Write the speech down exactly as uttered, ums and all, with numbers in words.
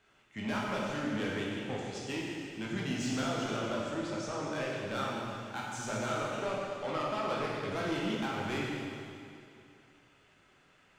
qu'une arme à feu lui avait été confisquée. On a vu des images de l'arme à feu, ça semble être une arme artisanale. En tout cas, on en parle avec Valérie Harvey.